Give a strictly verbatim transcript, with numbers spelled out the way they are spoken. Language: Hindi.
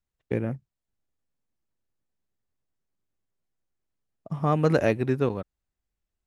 फिर हाँ मतलब एग्री तो होगा।